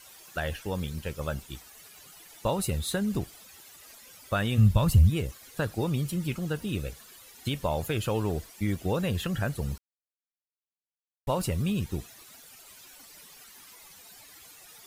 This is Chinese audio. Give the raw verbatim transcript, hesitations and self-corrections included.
来说明这个问题。保险深度反映保险业在国民经济中的地位及保费收入与国内生产总保险密度